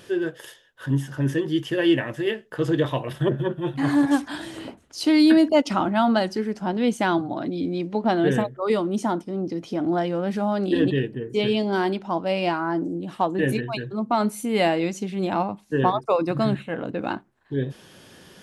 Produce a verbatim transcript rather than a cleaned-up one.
这个很很神奇，提了一两次，哎，咳嗽就好了。确实，因为在场上吧，就是团队项目，你你不可能像对游泳，你想停你就停了。有的时候你你对对对，是，接应啊，你跑位啊，你好的机会对对对你不能放弃啊，尤其是你要防对守就更嗯是了，对吧？对。